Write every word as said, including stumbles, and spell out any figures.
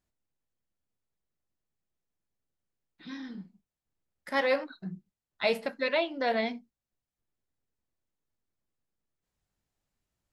Caramba, aí fica pior ainda, né?